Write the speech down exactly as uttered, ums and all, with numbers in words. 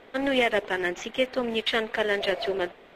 Ano yara-banantsika eto amin'ny trano kalandra Joma